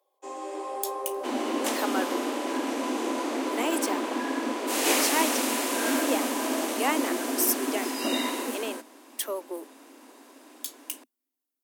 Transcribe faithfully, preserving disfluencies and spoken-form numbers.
Kamaru, Niger, Chad, Libya, Ghana, Sudan, Benin, Togo.